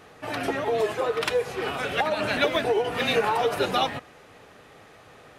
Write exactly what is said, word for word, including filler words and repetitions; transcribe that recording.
People with drug addiction.